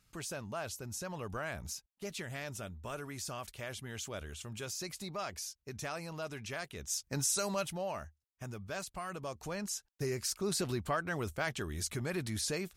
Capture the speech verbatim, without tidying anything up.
percent less than similar brands. Get your hands on buttery soft cashmere sweaters from just sixty bucks, Italian leather jackets, and so much more. And the best part about Quince, they exclusively partner with factories committed to safe,